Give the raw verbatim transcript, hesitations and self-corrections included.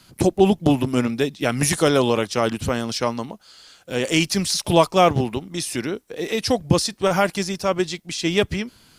topluluk buldum önümde. Yani müzikal olarak Cahil, lütfen yanlış anlama. E, eğitimsiz kulaklar buldum bir sürü. E, e, çok basit ve herkese hitap edecek bir şey yapayım.